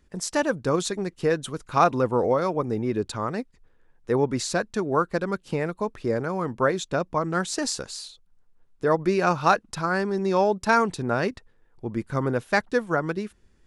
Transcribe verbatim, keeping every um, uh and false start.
Instead of dosing the kids with cod liver oil when they need a tonic, they will be set to work at a mechanical piano and braced up on Narcissus. There'll be a hot time in the old town tonight will become an effective remedy